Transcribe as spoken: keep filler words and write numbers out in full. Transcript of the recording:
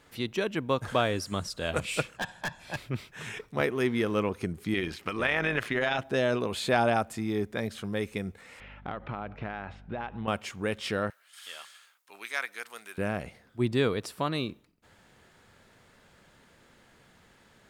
If you judge a book by his mustache, might leave you a little confused. But Landon, if you're out there, a little shout out to you. Thanks for making our podcast that much richer. Yeah. But we got a good one today. We do. It's funny.